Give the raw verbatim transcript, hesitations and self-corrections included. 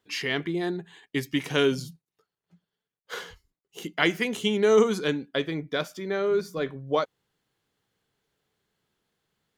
champion is because he, I think he knows, and I think Dusty knows, like, what